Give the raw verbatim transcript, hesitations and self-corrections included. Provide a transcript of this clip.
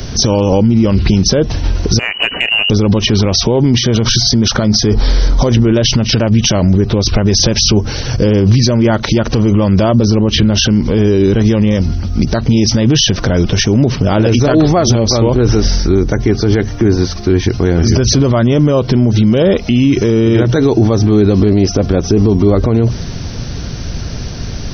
co o milion pięćset. Bezrobocie wzrosło. Myślę, że wszyscy mieszkańcy, choćby Leszna czy Rawicza, mówię tu o sprawie Sewcu, yy, widzą jak, jak to wygląda. Bezrobocie w naszym yy, regionie i tak nie jest najwyższe w kraju, to się umówmy, ale, ale i tak zauważa pan prezes takie coś jak kryzys, który się pojawił. Zdecydowanie, my o tym mówimy i... Yy... Dlatego u was były dobre miejsca pracy, bo była koniunktura.